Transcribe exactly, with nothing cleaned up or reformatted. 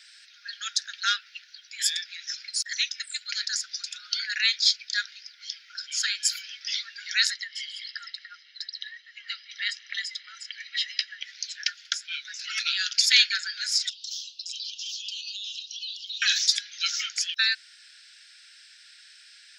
will not allow this to be happening. I think the people that are supposed to arrange dumping sites for the residents of the county government, I think they would be best placed to answer the question whether there is a but what we are saying as an institute.